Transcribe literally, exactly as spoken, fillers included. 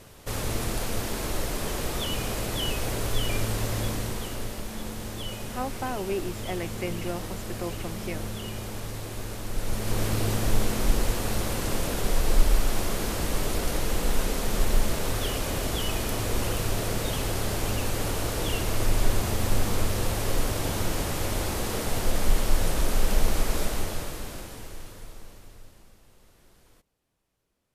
How far away is Alexandra Hospital from here?